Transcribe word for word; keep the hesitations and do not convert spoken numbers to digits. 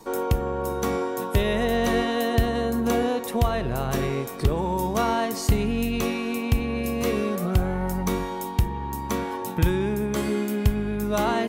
In the twilight glow I see her, blue-eyed